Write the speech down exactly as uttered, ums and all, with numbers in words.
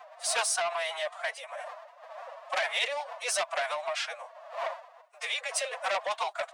Все самое необходимое. Проверил и заправил машину. Двигатель работал как